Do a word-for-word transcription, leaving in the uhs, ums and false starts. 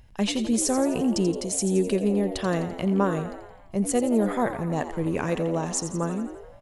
I should be sorry indeed to see you giving your time and mind and setting your heart on that pretty idle lass of mine.